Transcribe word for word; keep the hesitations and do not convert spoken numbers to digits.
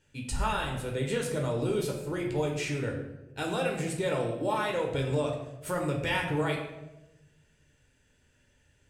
Times are they just going to lose a three-point shooter and let him just get a wide-open look from the back right.